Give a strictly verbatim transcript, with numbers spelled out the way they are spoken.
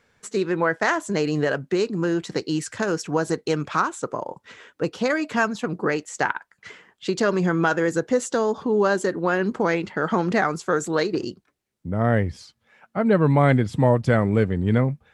It's even more fascinating that a big move to the East Coast wasn't impossible. But Carrie comes from great stock. She told me her mother is a pistol who was at one point her hometown's first lady. Nice. I've never minded small town living, you know?